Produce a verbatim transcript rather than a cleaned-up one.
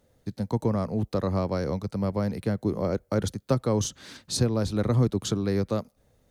sitten kokonaan uutta rahaa vai onko tämä vain ikään kuin aidosti takaus sellaiselle rahoitukselle, jota